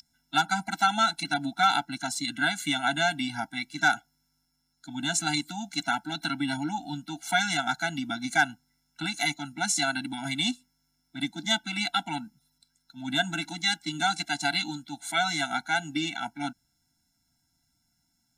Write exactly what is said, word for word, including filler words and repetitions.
Langkah pertama, kita buka aplikasi Drive yang ada di H P kita. Kemudian setelah itu, kita upload terlebih dahulu untuk file yang akan dibagikan. Klik icon plus yang ada di bawah ini. Berikutnya pilih upload. Kemudian berikutnya tinggal kita cari untuk file yang akan di-upload.